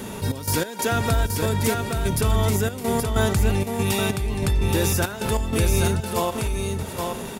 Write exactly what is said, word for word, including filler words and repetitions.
واسه تولدی تازه اومدی به صد امید